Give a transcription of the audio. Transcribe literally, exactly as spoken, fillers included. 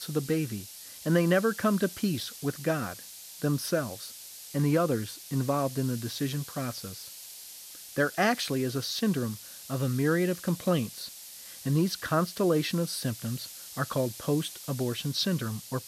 to the baby, and they never come to peace with God, themselves, and the others involved in the decision process. There actually is a syndrome of a myriad of complaints, and these constellation of symptoms are called post-abortion syndrome or